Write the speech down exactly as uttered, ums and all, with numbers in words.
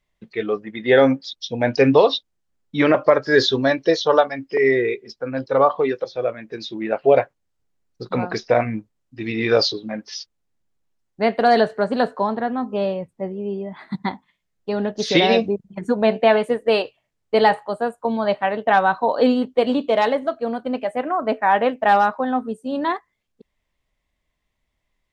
que los dividieron su mente en dos y una parte de su mente solamente está en el trabajo y otra solamente en su vida afuera. Entonces como wow. que están divididas sus mentes. Dentro de los pros y los contras, ¿no? Que esté dividida. Que uno quisiera sí. vivir en su mente a veces de, de las cosas como dejar el trabajo. Y literal es lo que uno tiene que hacer, ¿no? Dejar el trabajo en la oficina